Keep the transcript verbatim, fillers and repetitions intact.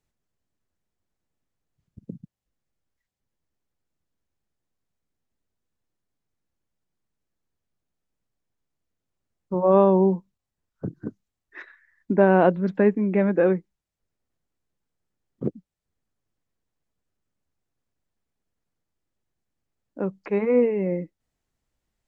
واو. ده ادفرتايزنج جامد قوي. اوكي.